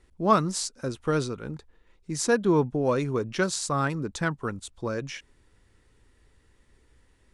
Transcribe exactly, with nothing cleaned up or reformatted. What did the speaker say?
Once, as president, he said to a boy who had just signed the Temperance Pledge,